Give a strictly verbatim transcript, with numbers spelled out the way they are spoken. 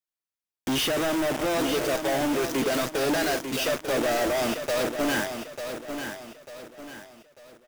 دیشب ما باز به تفاهم رسیدن و فعلا از دیشب تا به الان کار کنند.